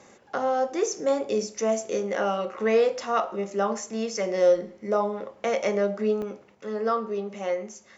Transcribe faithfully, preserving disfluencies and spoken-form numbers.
uh this man is dressed in a grey top with long sleeves and a long and and a green and a long green pants